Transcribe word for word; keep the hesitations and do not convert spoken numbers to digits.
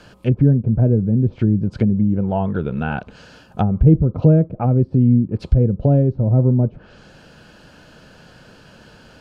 If you're in competitive industries, it's going to be even longer than that. Um, pay-per-click, obviously, it's pay-to-play, so however much